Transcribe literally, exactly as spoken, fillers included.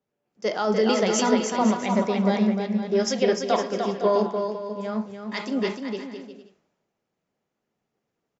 the elderly like some form of entertainment. They also get to talk to people, you know. I think they think they